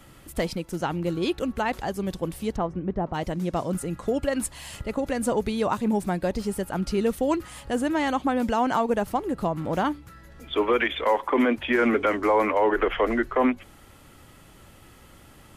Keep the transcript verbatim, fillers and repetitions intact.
Technik zusammengelegt und bleibt also mit rund viertausend Mitarbeitern hier bei uns in Koblenz. Der Koblenzer O B Joachim Hofmann-Göttich ist jetzt am Telefon. Da sind wir ja nochmal mit dem blauen Auge davongekommen, oder? So würde ich es auch kommentieren, mit einem blauen Auge davongekommen.